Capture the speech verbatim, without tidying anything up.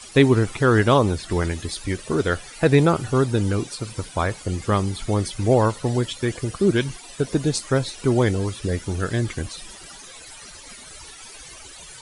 They would have carried on this duenna dispute further, had they not heard the notes of the fife and drums once more, from which they concluded that the distressed duenna was making her entrance.